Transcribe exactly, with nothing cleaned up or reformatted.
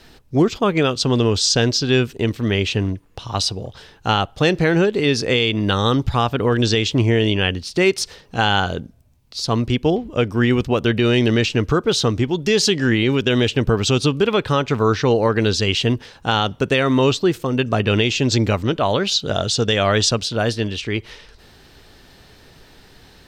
We're talking about some of the most sensitive information possible. Uh, Planned Parenthood is a nonprofit organization here in the United States. Uh, some people agree with what they're doing, their mission and purpose. Some people disagree with their mission and purpose. So it's a bit of a controversial organization, uh, but they are mostly funded by donations and government dollars. Uh, so they are a subsidized industry.